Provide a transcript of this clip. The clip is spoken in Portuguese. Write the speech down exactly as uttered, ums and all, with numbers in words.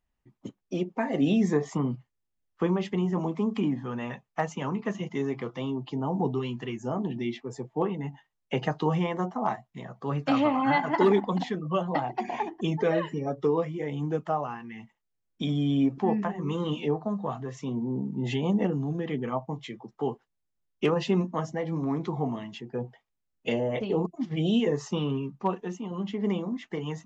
E Paris, assim, foi uma experiência muito incrível, né? Assim, a única certeza que eu tenho que não mudou em três anos, desde que você foi, né? É que a torre ainda tá lá, né? A torre tava lá, a torre continua lá. Então, assim, a torre ainda tá lá, né? E, pô, pra Uhum. mim, eu concordo, assim, em gênero, número e grau contigo. Pô, eu achei uma cidade muito romântica. É, eu Sim. não vi, assim, pô, assim, eu não tive nenhuma experiência